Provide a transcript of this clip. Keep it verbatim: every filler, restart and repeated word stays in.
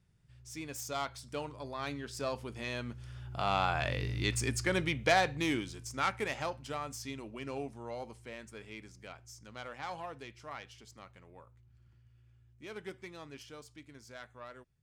Cena sucks. Don't align yourself with him. Uh, it's it's going to be bad news. It's not going to help John Cena win over all the fans that hate his guts. No matter how hard they try, it's just not going to work. The other good thing on this show, speaking of Zack Ryder,